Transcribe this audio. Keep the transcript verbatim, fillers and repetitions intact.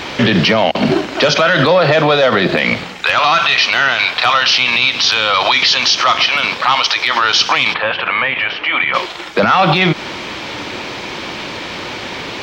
To Joan. Just let her go ahead with everything. They'll audition her and tell her she needs a week's instruction and promise to give her a screen test at a major studio. Then I'll give...